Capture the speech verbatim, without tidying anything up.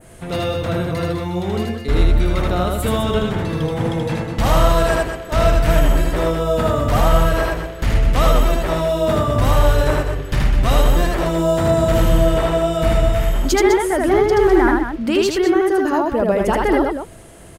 ज्यांना सगळ्यांच्या मनात देशप्रेमाचा भाव प्रबळ जातलो